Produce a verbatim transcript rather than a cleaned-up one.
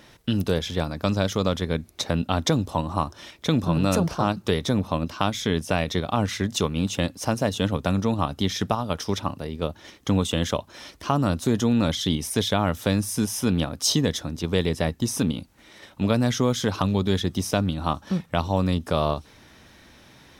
嗯，对，是这样的。刚才说到这个陈啊郑鹏哈，郑鹏呢，他对郑鹏他是在这个二十九名选参赛选手当中哈第十八个出场的一个中国选手，他呢最终呢是以四十二分四四秒七的成绩位列在第四名。我们刚才说是韩国队是第三名哈，然后那个